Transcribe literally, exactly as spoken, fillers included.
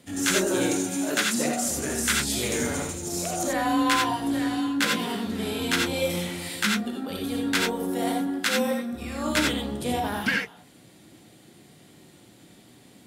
Send me a text message here. Stop, wait a minute. The way you move that hurt, you didn't get.